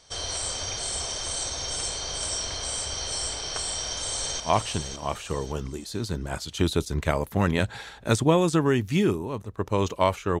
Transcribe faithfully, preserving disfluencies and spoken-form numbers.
Auctioning offshore wind leases in Massachusetts and California, as well as a review of the proposed offshore